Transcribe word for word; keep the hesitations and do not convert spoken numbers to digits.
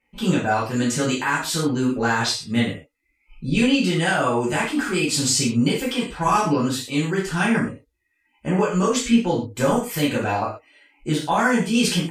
thinking about them until the absolute last minute. You need to know that can create some significant problems in retirement. And what most people don't think about is R M Ds can